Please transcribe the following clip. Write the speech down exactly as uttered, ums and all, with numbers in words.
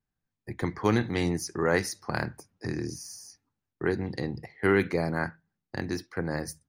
The component means rice plant, is written in hiragana, and is pronounced